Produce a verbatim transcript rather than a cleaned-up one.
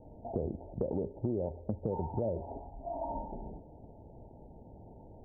states that with heel instead of brake.